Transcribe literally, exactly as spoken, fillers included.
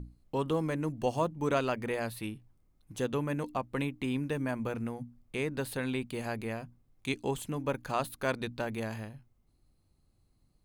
ਉਦੋਂ ਮੈਨੂੰ ਬਹੁਤ ਬੁਰਾ ਲੱਗ ਰਿਹਾ ਸੀ ਜਦੋਂ ਮੈਨੂੰ ਆਪਣੀ ਟੀਮ ਦੇ ਮੈਂਬਰ ਨੂੰ ਇਹ ਦੱਸਣ ਲਈ ਕਿਹਾ ਗਿਆ ਕਿ ਉਸ ਨੂੰ ਬਰਖ਼ਾਸਤ ਕਰ ਦਿੱਤਾ ਗਿਆ ਹੈ।